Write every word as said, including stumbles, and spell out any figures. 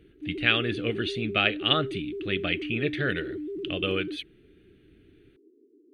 The town is overseen by Auntie, played by Tina Turner, although it's